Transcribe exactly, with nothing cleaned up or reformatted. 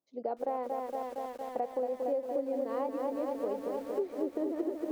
Te ligar pra, pra conhecer a culinária e minhas coisas.